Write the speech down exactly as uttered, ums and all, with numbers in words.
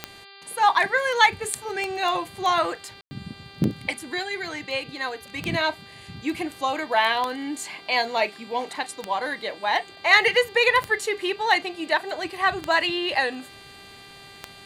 So I really like this flamingo float. It's really, really big. You know, it's big enough you can float around and like you won't touch the water or get wet. And it is big enough for two people. I think you definitely could have a buddy and